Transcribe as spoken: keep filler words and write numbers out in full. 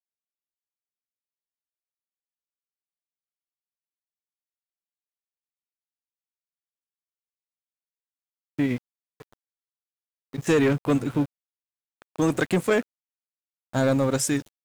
Sí, en serio, ¿contra, ju- contra quién fue? Ah, ganó Brasil.